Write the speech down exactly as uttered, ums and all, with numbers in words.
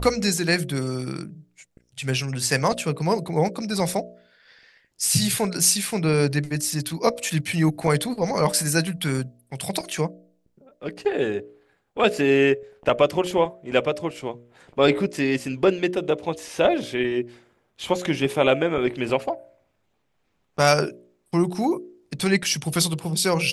comme des élèves de, t'imagines, de C M un, tu vois, comment, comment, comme des enfants. S'ils font, de- s'ils font de- des bêtises et tout, hop, tu les punis au coin et tout, vraiment, alors que c'est des adultes euh, qui ont trente ans, tu vois. Ok. Ouais, c'est. T'as pas trop le choix. Il a pas trop le choix. Bon, écoute, c'est c'est une bonne méthode d'apprentissage et je pense que je vais faire la même avec mes enfants. Bah, pour le coup, étonné que je suis professeur de professeur,